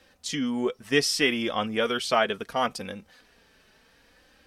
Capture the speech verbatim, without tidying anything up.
to this city on the other side of the continent.